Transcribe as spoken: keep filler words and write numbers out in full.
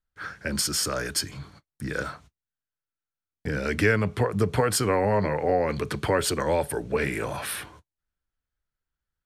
and society. Yeah. Yeah, again, the, par- the parts that are on are on, but the parts that are off are way off.